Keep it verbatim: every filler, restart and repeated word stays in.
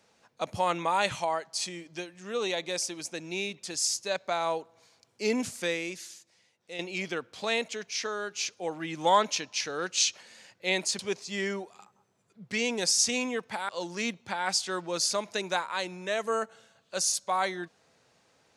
upon my heart to, the, really, I guess it was the need to step out in faith and either plant a church or relaunch a church. And to, with you, being a senior, a lead pastor was something that I never aspired